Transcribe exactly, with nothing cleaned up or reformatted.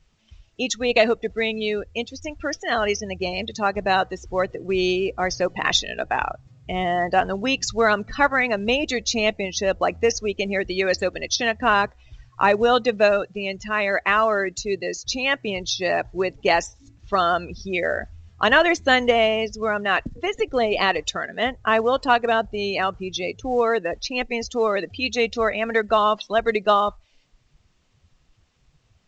Each week I hope to bring you interesting personalities in the game to talk about the sport that we are so passionate about. And on the weeks where I'm covering a major championship like this weekend here at the U S Open at Shinnecock, I will devote the entire hour to this championship with guests from here. On other Sundays where I'm not physically at a tournament, I will talk about the L P G A Tour, the Champions Tour, the P G A Tour, amateur golf, celebrity golf,